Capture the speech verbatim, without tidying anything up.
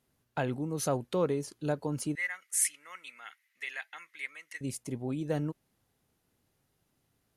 Algunos autores la consideran sinónima de la ampliamente distribuida nutria.